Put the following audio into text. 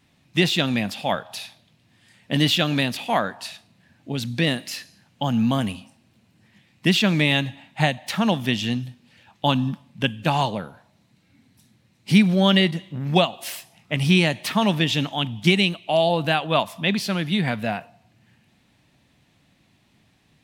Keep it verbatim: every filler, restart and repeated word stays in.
this young man's heart. And this young man's heart was bent on money. This young man had tunnel vision on the dollar. He wanted wealth, and he had tunnel vision on getting all of that wealth. Maybe some of you have that.